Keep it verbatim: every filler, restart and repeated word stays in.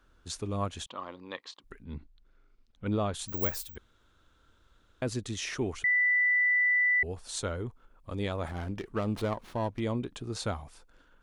is the largest island next to Britain and lies to the west of it. As it is shorter north, so, on the other hand, it runs out far beyond it to the south,